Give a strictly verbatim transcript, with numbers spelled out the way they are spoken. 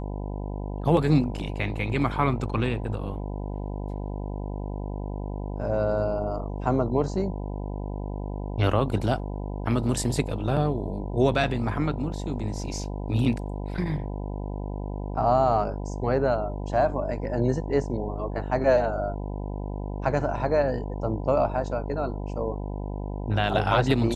هو كان كان كان جه مرحله انتقاليه كده اه. آه محمد مرسي. يا راجل لا، محمد مرسي مسك قبلها، وهو بقى بين محمد مرسي وبين السيسي مين؟ اه اسمه ايه ده، مش عارف، انا نسيت اسمه، هو كان حاجه حاجه حاجه طنطاوي او حاجه شبه كده، ولا مش هو؟ لا او لا، حاجه عدلي شبيه.